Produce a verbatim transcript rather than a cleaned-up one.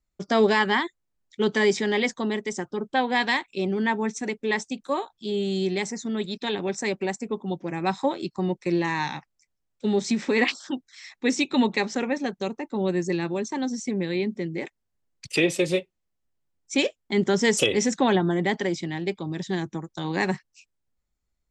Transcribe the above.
torta ahogada, lo tradicional es comerte esa torta ahogada en una bolsa de plástico y le haces un hoyito a la bolsa de plástico como por abajo y como que la, como si fuera, pues sí, como que absorbes la torta como desde la bolsa, no sé si me voy a entender. Sí, sí, sí. ¿Sí? Entonces, Sí. esa es como la manera tradicional de comerse una torta ahogada.